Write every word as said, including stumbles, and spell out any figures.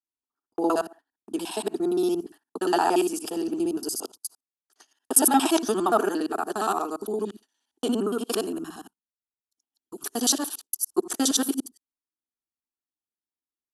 هو بيحب مين ولا عايز يكلم مين بالظبط. فسمحت له المرة اللي بعدها على طول إنه يكلمها، واكتشفت واكتشفت